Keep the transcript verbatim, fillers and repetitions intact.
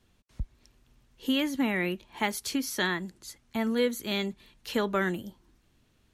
He is married, has two sons, and lives in Kilbirnie.